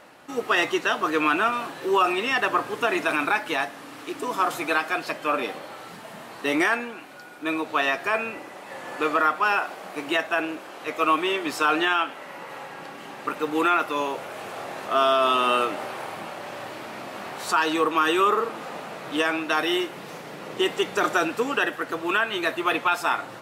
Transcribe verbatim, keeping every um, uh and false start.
Upaya kita bagaimana uang ini ada berputar di tangan rakyat, itu harus digerakkan sektor real. Dengan mengupayakan beberapa kegiatan ekonomi, misalnya perkebunan atau uh, sayur mayur yang dari titik tertentu dari perkebunan hingga tiba di pasar.